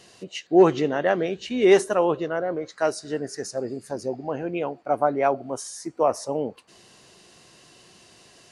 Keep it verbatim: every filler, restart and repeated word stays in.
ordinariamente e extraordinariamente, caso seja necessário a gente fazer alguma reunião para avaliar alguma situação